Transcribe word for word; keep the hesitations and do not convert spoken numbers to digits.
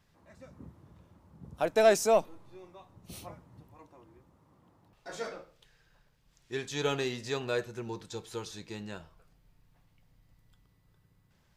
갈 데가 있어. 일주일 안에 이 지역 나이트들 모두 접수할 수 있겠냐?